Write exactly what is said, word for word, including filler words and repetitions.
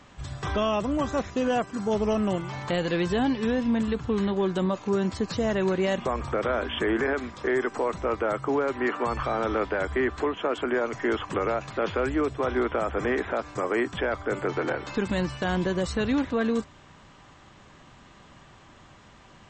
Gadyň bolsa sebäpli bodulanyn. Äderbejan öz milli puluny goldamak öňçe çäre görýär. Banklara, şeýle hem aeroportlardaky we mehmanhanalardaky pul saçylýan kiosklara daşary ýurt valutasyny satmagy çäklendirdiler. Türkmenistanda daşary ýurt valut